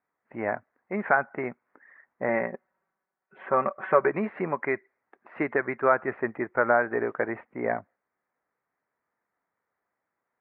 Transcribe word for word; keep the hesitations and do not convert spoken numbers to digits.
via. Infatti eh, sono, so benissimo che siete abituati a sentir parlare dell'Eucaristia.